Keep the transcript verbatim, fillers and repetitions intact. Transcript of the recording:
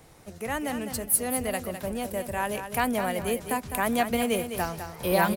Grande annunciazione della compagnia teatrale Cagna Maledetta, Cagna Benedetta. E anche